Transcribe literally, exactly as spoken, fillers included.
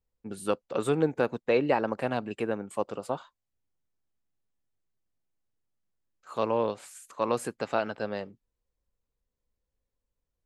بالظبط، اظن انت كنت قايل لي على مكانها قبل كده من فترة، صح؟ خلاص خلاص اتفقنا، تمام.